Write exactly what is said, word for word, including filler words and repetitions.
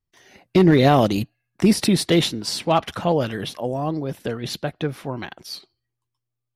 In reality, these two stations swapped call letters along with their respective formats.